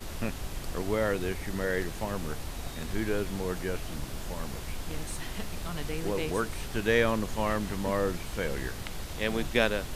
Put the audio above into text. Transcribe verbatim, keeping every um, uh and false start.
or where this you married a farmer, and who does more justice than the farmers? Yes, on a daily what basis. What works today on the farm, tomorrow's a failure. And we've got a